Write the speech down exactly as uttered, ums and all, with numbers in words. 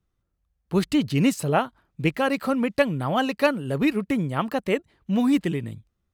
ᱯᱩᱥᱴᱤ ᱡᱤᱱᱤᱥ ᱥᱟᱞᱟᱜ ᱵᱮᱠᱟᱨᱤ ᱠᱷᱚᱱ ᱢᱤᱫᱴᱟᱝ ᱱᱟᱣᱟ ᱞᱮᱠᱟᱱ ᱞᱟᱹᱵᱤᱫ ᱨᱩᱴᱤᱧ ᱧᱟᱢ ᱠᱟᱛᱮᱫ ᱢᱩᱦᱤᱛ ᱞᱤᱱᱟᱹᱧ ᱾